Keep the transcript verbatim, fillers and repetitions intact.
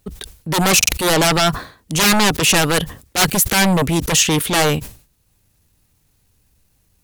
دمشق کے علاوہ جامعہ پشاور پاکستان میں بھی تشریف لائے۔